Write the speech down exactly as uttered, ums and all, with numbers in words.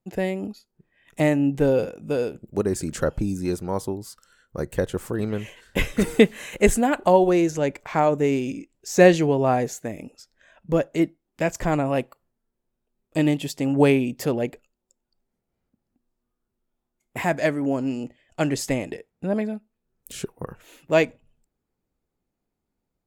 things, and the the what they see trapezius muscles like Catcher Freeman. It's not always like how they sexualize things, but it that's kind of like an interesting way to like have everyone understand it. Does that make sense? Sure. Like,